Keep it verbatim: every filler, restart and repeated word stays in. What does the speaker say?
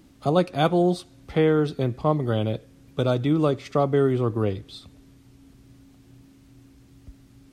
I like apples, pears, and pomegranate, but I do like strawberries or grapes.